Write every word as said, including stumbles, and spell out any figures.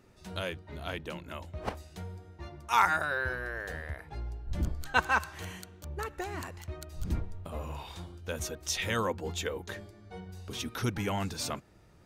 I I don't know. Arr! Not bad. Oh, that's a terrible joke. But you could be onto something.